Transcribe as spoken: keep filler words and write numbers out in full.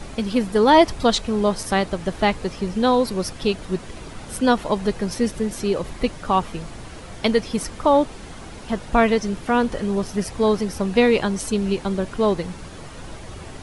In his delight, Plushkin lost sight of the fact that his nose was caked with snuff of the consistency of thick coffee, and that his coat had parted in front and was disclosing some very unseemly underclothing.